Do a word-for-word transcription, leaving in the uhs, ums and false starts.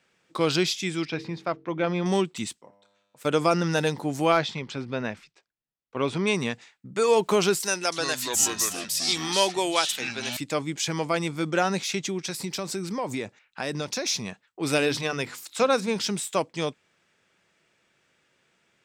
korzyści z uczestnictwa w programie Multisport, oferowanym na rynku właśnie przez Benefit. Porozumienie było korzystne dla Benefit Systems i mogło ułatwiać Benefitowi przejmowanie wybranych sieci uczestniczących w zmowie, a jednocześnie uzależnianych w coraz większym stopniu od